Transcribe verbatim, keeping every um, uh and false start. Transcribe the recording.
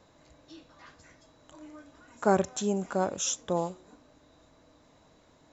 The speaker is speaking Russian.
картинка что